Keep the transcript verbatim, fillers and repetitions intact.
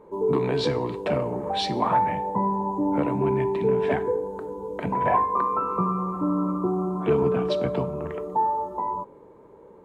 Dumnezeul tău, Sioane, rămâne din veac în veac. Lăudați pe Domnul!